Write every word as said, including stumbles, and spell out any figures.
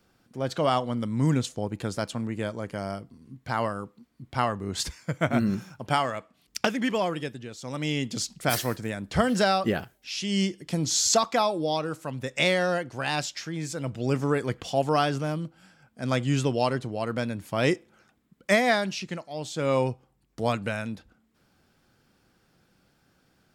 let's go out when the moon is full because that's when we get like a power power boost, mm. a power up. I think people already get the gist. So let me just fast forward to the end. Turns out yeah. she can suck out water from the air, grass, trees, and obliterate, like pulverize them and like use the water to waterbend and fight. And she can also bloodbend.